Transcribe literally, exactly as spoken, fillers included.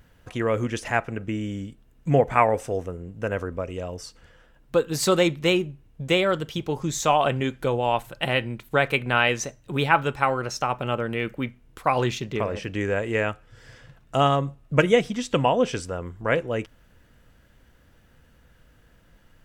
hero who just happened to be more powerful than, than everybody else. But so they, they they are the people who saw a nuke go off and recognize we have the power to stop another nuke. We probably should do probably it. Probably should do that, yeah. Um, but yeah, he just demolishes them, right? Like,